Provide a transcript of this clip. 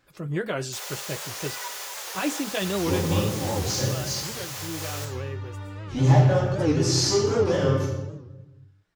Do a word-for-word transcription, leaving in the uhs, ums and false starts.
from your guys' perspective, because I think I know what it means. Uh, you guys blew it out of the way with... He had not played a single live